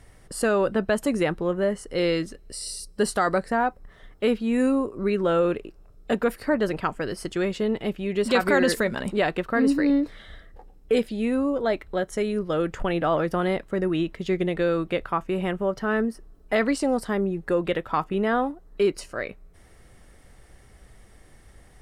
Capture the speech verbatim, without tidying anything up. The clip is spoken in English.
So the best example of this is the Starbucks app. If you reload, a gift card doesn't count for this situation. If you just gift have card your, is free money. Yeah, gift card mm-hmm. is free. If you, like, let's say you load twenty dollars on it for the week because you're going to go get coffee a handful of times, every single time you go get a coffee now, it's free.